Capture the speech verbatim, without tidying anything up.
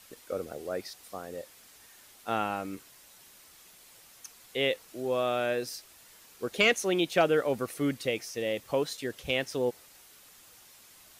Go to my likes to find it. Um, it was, we're canceling each other over food takes today. Post your cancel